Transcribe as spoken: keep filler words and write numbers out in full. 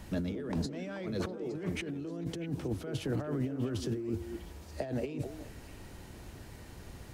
and the hearings. May I call Richard Lewontin, professor at Harvard University, and eighth